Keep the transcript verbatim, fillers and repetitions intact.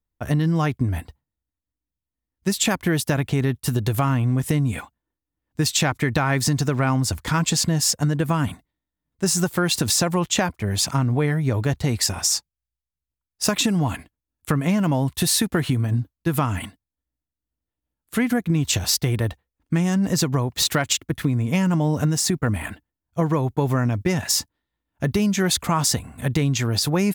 and enlightenment. This chapter is dedicated to the divine within you. This chapter dives into the realms of consciousness and the divine. This is the first of several chapters on where yoga takes us. Section one. From Animal to Superhuman, Divine. Friedrich Nietzsche stated, "Man is a rope stretched between the animal and the Superman, a rope over an abyss, a dangerous crossing, a dangerous wave